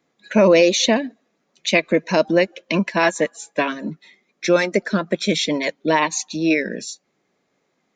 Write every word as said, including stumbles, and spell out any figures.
Croatia, Czech Republic and Kazakhstan joined the competition at last year's.